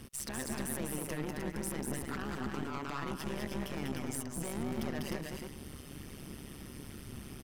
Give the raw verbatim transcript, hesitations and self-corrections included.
Start by saving thirty-three percent with Prime on all body care and candles. Then get a fifth.